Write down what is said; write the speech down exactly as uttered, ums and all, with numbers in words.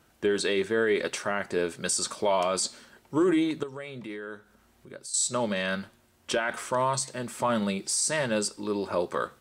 There's a very attractive Missus Claus, Rudy the reindeer, we got Snowman, Jack Frost, and finally Santa's little helper.